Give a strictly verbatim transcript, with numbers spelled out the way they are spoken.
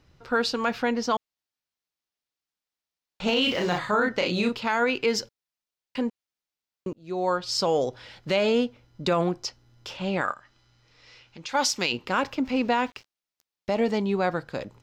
person, my friend, is only hate, and the hurt that you carry is your soul. They don't care. And trust me, God can pay back better than you ever could.